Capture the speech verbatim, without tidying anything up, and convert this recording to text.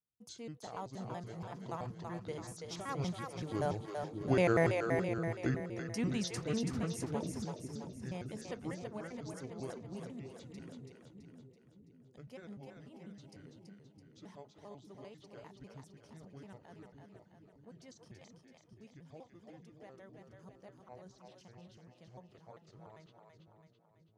two thousand long through this challenge, if you will, where they do these twin principles. And it's the principles that we need to do. Again, what we need to do to help close the way to that, because we can't, we can't, we just can't. We can hope they do better, we can hope that policies change, and we can hope that hearts and minds